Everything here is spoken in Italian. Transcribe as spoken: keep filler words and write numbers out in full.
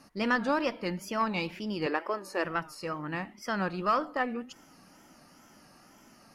Le maggiori attenzioni ai fini della conservazione sono rivolte agli uccelli.